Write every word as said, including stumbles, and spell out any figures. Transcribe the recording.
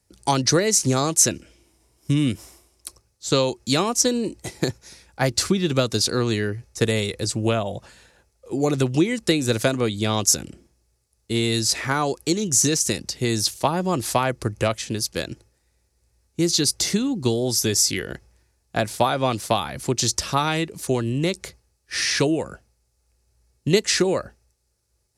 Andreas Janssen. Hmm. So Janssen, I tweeted about this earlier today as well. One of the weird things that I found about Janssen is how inexistent his five-on-five production has been. He has just two goals this year at five-on-five, which is tied for Nick Shore. Nick Shore.